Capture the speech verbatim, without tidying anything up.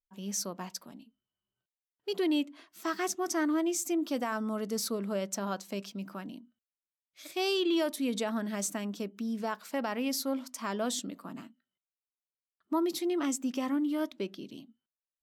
بقیه صحبت کنیم. میدونید فقط ما تنها نیستیم که در مورد صلح و اتحاد فکر میکنیم. خیلیا توی جهان هستن که بیوقفه برای صلح تلاش میکنن. ما میتونیم از دیگران یاد بگیریم.